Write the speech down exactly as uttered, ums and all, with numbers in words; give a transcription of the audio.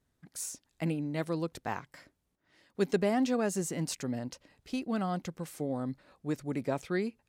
and he never looked back. With the banjo as his instrument, Pete went on to perform with Woody Guthrie,